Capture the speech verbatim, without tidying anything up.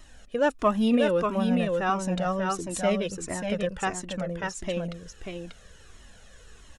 He left Bohemia, he left with, Bohemia more with more than a thousand dollars in savings after their passage money was paid.